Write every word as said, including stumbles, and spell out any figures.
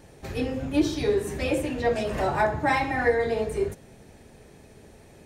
in issues facing Jamaica are primarily related